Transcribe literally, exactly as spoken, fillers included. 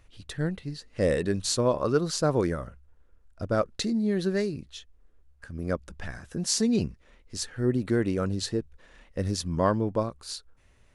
He turned his head and saw a little Savoyard, about ten years of age, coming up the path and singing, his hurdy-gurdy on his hip and his marmot box.